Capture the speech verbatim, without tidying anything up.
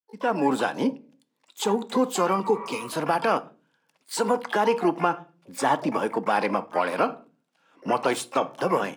पिता मुर्जानी चौथो चरणको क्यान्सरबाट चमत्कारिक रूपमा जाति भएको बारेमा पढेर म त स्तब्ध भएँ।